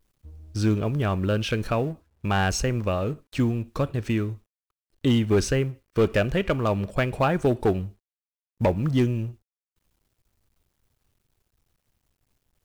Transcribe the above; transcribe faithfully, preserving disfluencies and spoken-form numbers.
Dương ống nhòm lên sân khấu mà xem vở Chuông Corneville. Y vừa xem vừa cảm thấy trong lòng khoan khoái vô cùng. Bỗng dưng